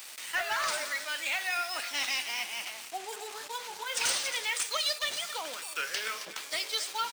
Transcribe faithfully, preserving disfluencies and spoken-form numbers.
Hello, everybody. Hello. Wait, wait, wait, wait, wait a minute, Nancy. Where you think you going? The hell? They just walked